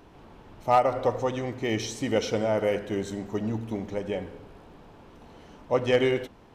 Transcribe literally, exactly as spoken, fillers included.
Fáradtak vagyunk, és szívesen elrejtőzünk, hogy nyugtunk legyen. Adj erőt,